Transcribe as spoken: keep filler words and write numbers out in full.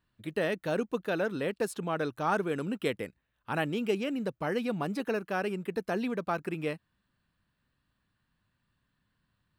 கிட்ட கருப்பு colour latest model car வேணும்னு கேட்டேன், ஆனா நீங்க ஏன் இந்த பழைய மஞ்ச கலர் காரை என்கிட்ட தள்ளி விட பார்க்கறீங்க?